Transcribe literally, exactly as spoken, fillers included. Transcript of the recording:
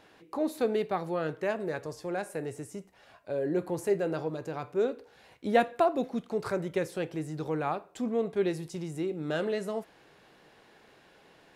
Consommer par voie interne, mais attention là, ça nécessite euh, le conseil d'un aromathérapeute. Il n'y a pas beaucoup de contre-indications avec les hydrolats, tout le monde peut les utiliser, même les enfants.